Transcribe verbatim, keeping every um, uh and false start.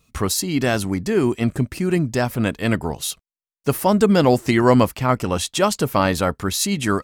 proceed as we do in computing definite integrals. The fundamental theorem of calculus justifies our procedure